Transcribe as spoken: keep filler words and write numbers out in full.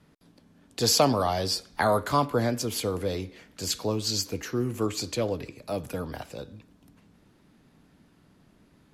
To summarize, our comprehensive survey discloses the true versatility of their method.